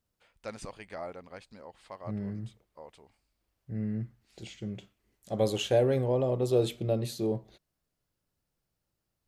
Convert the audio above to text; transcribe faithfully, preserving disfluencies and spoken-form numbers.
Dann ist auch egal, dann reicht mir auch Fahrrad Mhm. und Auto. Mhm. Das stimmt. Aber so Sharing-Roller oder so, also ich bin da nicht so.